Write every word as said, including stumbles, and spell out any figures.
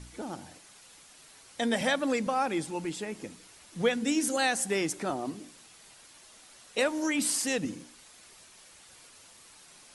God. And the heavenly bodies will be shaken. When these last days come, every city